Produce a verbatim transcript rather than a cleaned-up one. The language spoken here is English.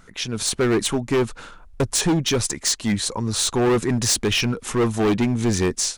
Action of spirits will give a too just excuse on the score of indisposition for avoiding visits.